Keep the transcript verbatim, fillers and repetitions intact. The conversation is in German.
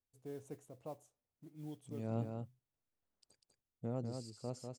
der sechster Platz mit nur zwölf. Ja, ja. Ja, das, ja, das ist krass. krass.